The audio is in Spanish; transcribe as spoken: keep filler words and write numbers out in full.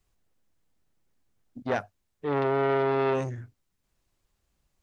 Ya. Eh,